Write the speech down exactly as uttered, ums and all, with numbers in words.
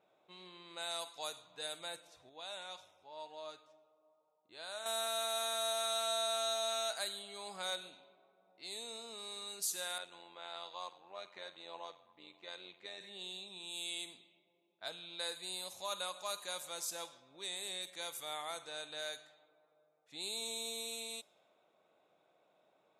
ما قدمت وأخرت يا أيها الإنسان ما غرك بربك الكريم الذي خلقك فسويك فعدلك في